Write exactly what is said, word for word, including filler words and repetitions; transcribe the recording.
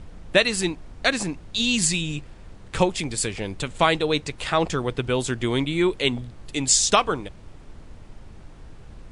That isn't that is an easy coaching decision to find a way to counter what the Bills are doing to you and in stubbornness.